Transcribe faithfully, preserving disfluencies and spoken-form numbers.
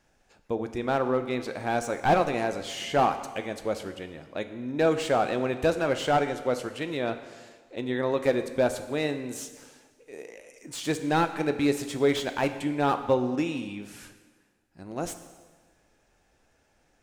But with the amount of road games it has, like I don't think it has a shot against West Virginia. Like no shot. And when it doesn't have a shot against West Virginia, and you're going to look at its best wins, it's just not going to be a situation. I do not believe, unless